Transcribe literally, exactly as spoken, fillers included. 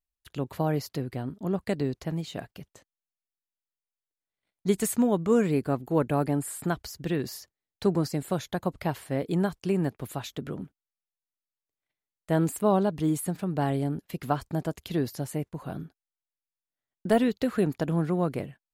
låg kvar i stugan och lockade ut henne i köket. Lite småburrig av gårdagens snapsbrus tog hon sin första kopp kaffe i nattlinnet på farstubron. Den svala brisen från bergen fick vattnet att krusa sig på sjön. Där ute skymtade hon Roger